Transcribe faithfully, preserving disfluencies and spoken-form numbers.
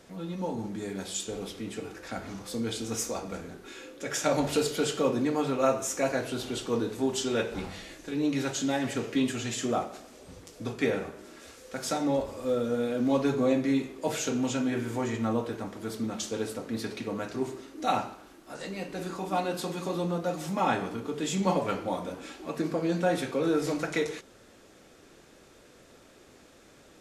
One nie mogą biegać cztero z pięciolatkami, bo są jeszcze za słabe. Nie? Tak samo przez przeszkody. Nie może lat, skakać przez przeszkody dwu-, trzyletni. Treningi zaczynają się od pięciu, sześciu lat. Dopiero. Tak samo e, młodych gołębi, owszem, możemy je wywozić na loty tam powiedzmy na czterysta do pięciuset kilometrów. Tak, ale nie te wychowane, co wychodzą na dach w maju, tylko te zimowe młode. O tym pamiętajcie, koledzy są takie...